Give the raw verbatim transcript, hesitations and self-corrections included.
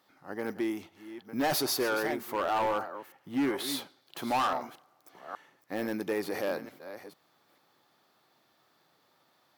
are going to be necessary for our use tomorrow and in the days ahead.